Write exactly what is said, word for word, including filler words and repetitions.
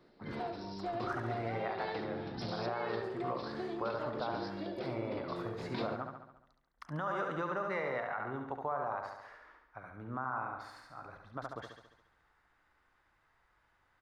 Bajar de a la que mi manera de decirlo puede resultar eh, ofensiva, ¿no? No, yo, yo creo que alude un poco a las, a las mismas, a las mismas cuestiones.